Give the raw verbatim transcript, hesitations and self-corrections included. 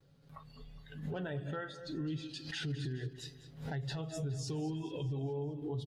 When I first reached true to it, I thought the soul of the world was